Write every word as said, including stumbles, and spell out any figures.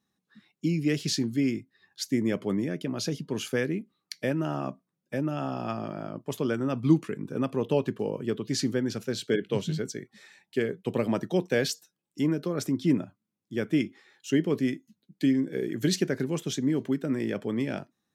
Ήδη έχει συμβεί στην Ιαπωνία και μας έχει προσφέρει ένα, ένα, πώς το λένε, ένα blueprint, ένα πρωτότυπο για το τι συμβαίνει σε αυτές τις περιπτώσεις. Mm-hmm. Έτσι. Και το πραγματικό τεστ είναι τώρα στην Κίνα. Γιατί σου είπα ότι την, ε, βρίσκεται ακριβώς στο σημείο που ήταν η Ιαπωνία